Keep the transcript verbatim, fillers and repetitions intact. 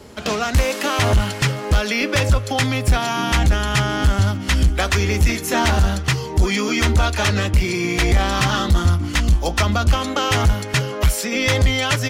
Uyuyu mpaka na kiyama okamba kamba asiye niazi